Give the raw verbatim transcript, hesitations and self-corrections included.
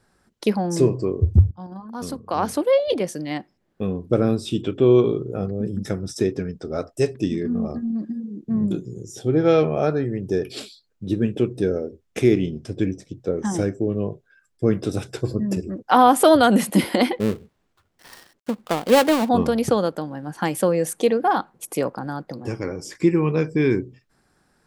基本。そうそう。ああ、そっか。あ、うんうん。それいいですね。うん、バランスシートとあのインカムステートメントがあってっていうのは、うんうんうんうん。でそれがある意味で自分にとっては経理にたどり着いたはい。最高のポイントだと思ってる。うんうん。ああ、そうなんですね。うん、そっか。いや、でもうん。本当にそうだと思います。はい。そういうスキルが必要かなって思います。だからスキルもなく、